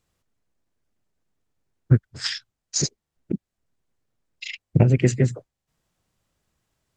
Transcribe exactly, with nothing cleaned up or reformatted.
वैसे किस किस